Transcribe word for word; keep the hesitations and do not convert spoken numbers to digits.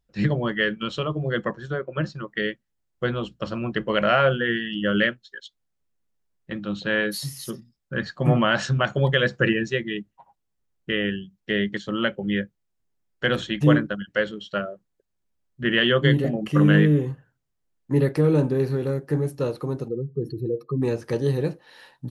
Entonces, como que no es solo como que el propósito de comer, sino que pues nos pasamos un tiempo agradable y hablemos y eso. Entonces, su- es como más, más como que la experiencia que, que, el, que, que solo la comida. Pero sí, Sí, cuarenta mil pesos, está, diría yo que como mira un promedio. que, mira que hablando de eso, era que me estabas comentando los puestos y las comidas callejeras.